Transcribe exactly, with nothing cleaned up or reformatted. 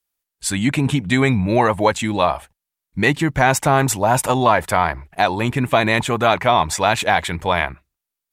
so you can keep doing more of what you love. Make your pastimes last a lifetime at Lincoln Financial dot com slash action plan.